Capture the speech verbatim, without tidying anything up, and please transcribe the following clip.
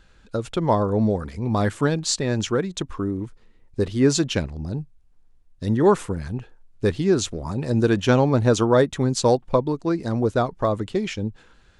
of tomorrow morning, my friend stands ready to prove that he is a gentleman, and your friend that he is one, and that a gentleman has a right to insult publicly and without provocation